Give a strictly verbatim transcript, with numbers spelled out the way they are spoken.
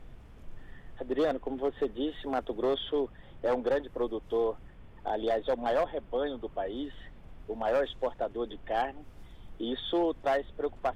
Adriano, como você disse, Mato Grosso é um grande produtor, aliás, é o maior rebanho do país, o maior exportador de carne, e isso traz preocupação